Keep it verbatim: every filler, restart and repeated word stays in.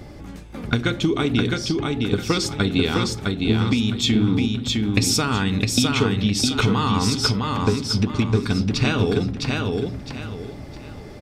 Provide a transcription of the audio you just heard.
I've got two ideas. I've got two ideas. The first idea, the first idea would be to be to assign, assign each of these each commands, of these commands that the people can tell, can tell